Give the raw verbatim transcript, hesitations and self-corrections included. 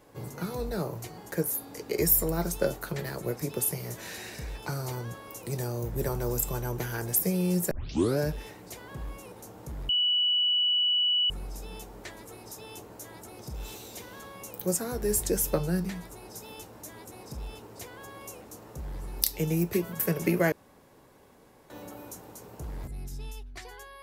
I don't know, because it's a lot of stuff coming out where people saying, um, you know, we don't know what's going on behind the scenes. Was all this just for money? And these people finna be right